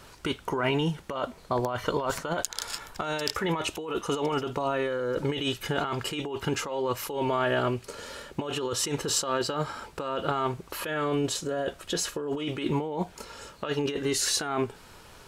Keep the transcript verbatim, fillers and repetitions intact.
bit grainy, but I like it like that. I pretty much bought it because I wanted to buy a MIDI um, keyboard controller for my um, modular synthesizer, but um, found that just for a wee bit more I can get this um,